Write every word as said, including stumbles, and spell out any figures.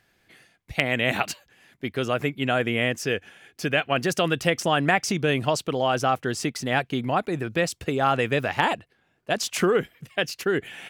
pan out, because I think you know the answer to that one. Just on the text line, Maxi being hospitalised after a six and out gig might be the best P R they've ever had. That's true. That's true.